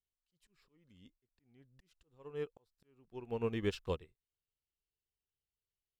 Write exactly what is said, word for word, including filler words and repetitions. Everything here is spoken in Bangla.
কিছু শৈলী একটি নির্দিষ্ট ধরনের অস্ত্রের উপর মনোনিবেশ করে।